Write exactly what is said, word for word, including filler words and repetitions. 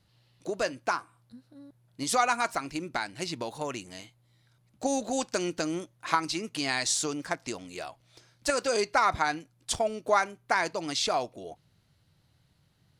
股本大，你说要让它涨停板，还是不可能的。久久长长行情行的顺较重要，这个对于大盘冲关带动的效果，